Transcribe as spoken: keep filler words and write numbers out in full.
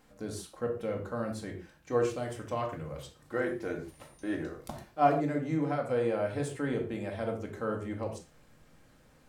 this cryptocurrency. George, thanks for talking to us. Great to be here. Uh, you know, you have a uh, history of being ahead of the curve. You helped